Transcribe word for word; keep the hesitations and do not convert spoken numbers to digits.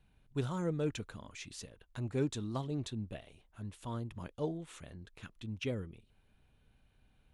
"We'll hire a motor car," she said, "and go to Lullington Bay and find my old friend Captain Jeremy."